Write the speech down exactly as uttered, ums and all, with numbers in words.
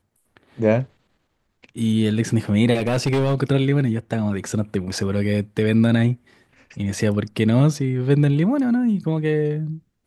¿Ya? Y el ex me dijo, mira, acá sí que vamos a encontrar limones. Y yo estaba como, Dixon, no estoy muy seguro que te vendan ahí. Y me decía, ¿por qué no? Si venden limones o no. Y como que